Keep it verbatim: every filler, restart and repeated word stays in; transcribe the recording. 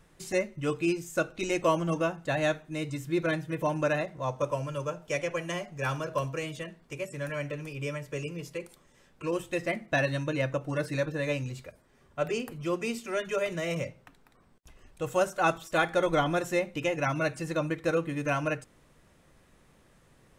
है जो कि सबके लिए कॉमन होगा, चाहे आपने जिस भी ब्रांच में फॉर्म भरा है वो आपका कॉमन होगा। क्या क्या पढ़ना है? ग्रामर, कॉम्प्रहेंशन, ठीक है, synonym antonym, idiom and spelling mistake, cloze test and parajumble, ये आपका पूरा सिलेबस रहेगा इंग्लिश का। अभी जो भी स्टूडेंट जो है नए हैं तो फर्स्ट आप स्टार्ट करो ग्रामर से, ठीक है, ग्रामर अच्छे से कंप्लीट करो क्योंकि ग्रामर